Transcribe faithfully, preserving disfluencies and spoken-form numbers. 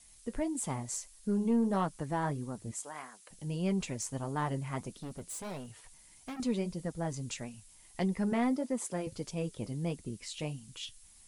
The princess, who knew not the value of this lamp and the interest that Aladdin had to keep it safe, entered into the pleasantry and commanded the slave to take it and make the exchange.